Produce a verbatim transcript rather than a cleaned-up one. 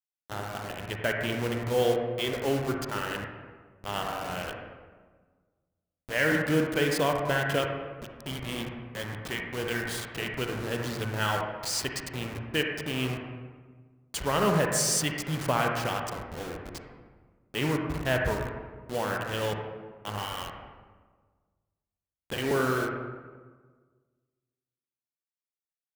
uh, and get that game-winning goal in overtime. Uh, very good face-off matchup with T D and Jake Withers. Jake Withers edges him out sixteen to fifteen. Toronto had sixty-five shots on goal. They were peppering Warren Hill. Uh, they were